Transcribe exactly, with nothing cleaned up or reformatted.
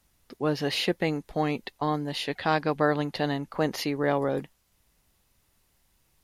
was a shipping point on the Chicago, Burlington and Quincy Railroad.